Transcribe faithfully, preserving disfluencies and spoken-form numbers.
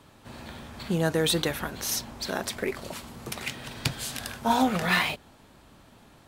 you know there's a difference. So that's pretty cool. All right.